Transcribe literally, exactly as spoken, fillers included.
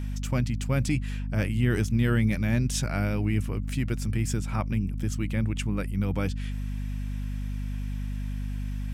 twenty twenty uh, year is nearing an end. Uh, we have a few bits and pieces happening this weekend, which we'll let you know about